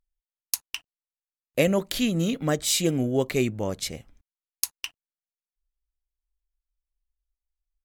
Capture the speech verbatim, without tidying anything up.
En okinyi ma chieng' wuok ei boche.